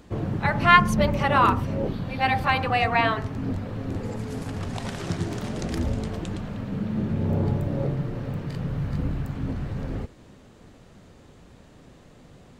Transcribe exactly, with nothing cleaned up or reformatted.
Our path's been cut off. We better find a way around.